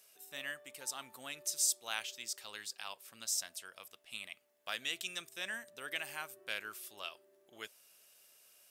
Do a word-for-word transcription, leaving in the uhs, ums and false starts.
thinner because I'm going to splash these colors out from the center of the painting. By making them thinner, they're going to have better flow. With